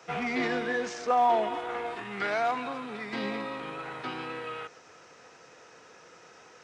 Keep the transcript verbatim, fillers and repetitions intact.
Hear this song, remember me.